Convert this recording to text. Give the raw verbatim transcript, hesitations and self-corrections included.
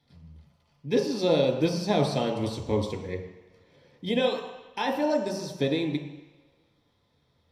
This is a this is how Signs was supposed to be. You know, I feel like this is fitting. Be-